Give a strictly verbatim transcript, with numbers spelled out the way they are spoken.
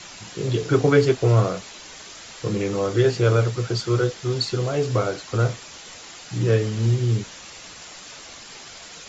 Entendi. Porque eu conversei com uma, com uma menina uma vez e ela era professora do ensino mais básico, né? E aí